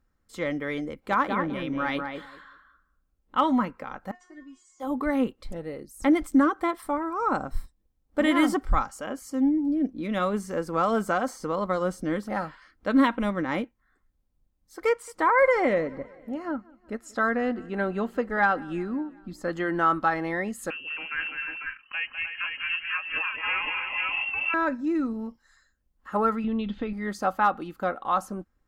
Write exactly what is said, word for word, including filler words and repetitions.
gender and they've got, got your, your name, name right. right. Oh my God, that's going to be so great. It is. And it's not that far off. But yeah. It is a process, and you, you know as, as well as us, as well as our listeners, yeah. It doesn't happen overnight. So get started. Yeah, get started. You know, you'll figure out you. You said you're non-binary, so figure out you however you need to figure yourself out. But you've got awesome